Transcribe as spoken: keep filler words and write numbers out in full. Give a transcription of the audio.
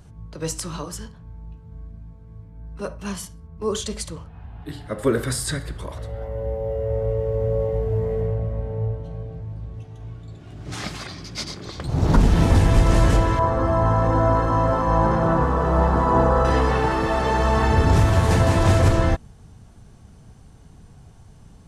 Du bist zu Hause? Was? Wo steckst du? Ich habe wohl etwas Zeit gebraucht.